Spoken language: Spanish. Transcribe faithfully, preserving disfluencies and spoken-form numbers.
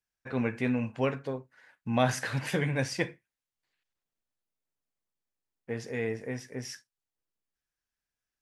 Convertir en un puerto, más contaminación. Es es es es